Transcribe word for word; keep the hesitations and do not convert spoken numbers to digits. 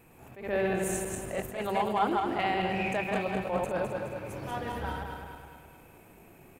because it's been a long one and definitely looking forward to it.